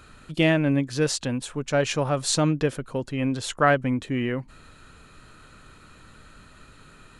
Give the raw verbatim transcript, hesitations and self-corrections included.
began an existence which I shall have some difficulty in describing to you.